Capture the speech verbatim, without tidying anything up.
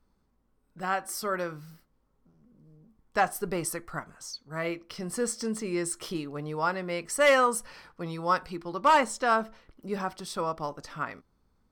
That's sort of, that's the basic premise, right? Consistency is key. When you want to make sales, when you want people to buy stuff, you have to show up all the time.